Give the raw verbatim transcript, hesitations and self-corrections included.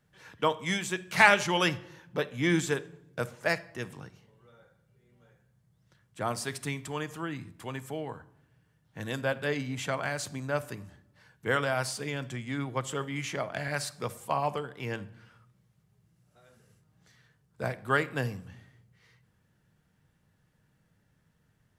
Don't use it casually, but use it effectively. John sixteen, twenty-three, twenty-four. And in that day ye shall ask me nothing. Verily I say unto you, whatsoever ye shall ask the Father in that great name,